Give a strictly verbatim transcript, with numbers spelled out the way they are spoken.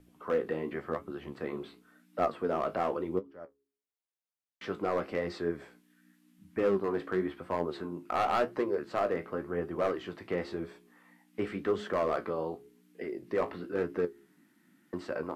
create danger for opposition teams. That's without a doubt, and he will drive. It's just now a case of building on his previous performance, and I, I think that Saturday played really well. It's just a case of if he does score that goal, it, the opposite, the, the mindset, and not